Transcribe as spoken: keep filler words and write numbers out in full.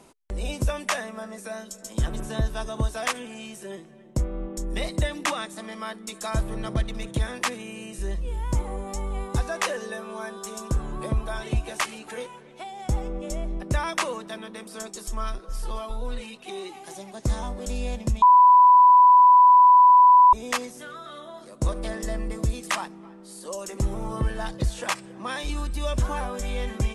Need some time on myself. Me and myself I go about a reason. Make them go and say me mad because when nobody me can't reason. As I tell them one thing, them gonna leak a secret. I talk about I know them circle smart, so I won't leak it. Cause I'm gonna talk with the enemy. You go tell them the weak spot, so them know we like the strap. My youth, you are power with the enemy.